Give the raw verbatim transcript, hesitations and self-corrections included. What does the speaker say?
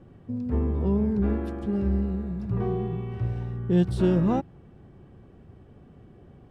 or it's play. It's a hard